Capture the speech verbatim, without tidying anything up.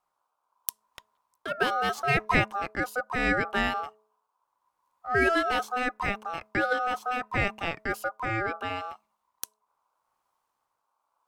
Aban National Park na Asoparadan. Rula National Park na Rula National Park na Asoparadan.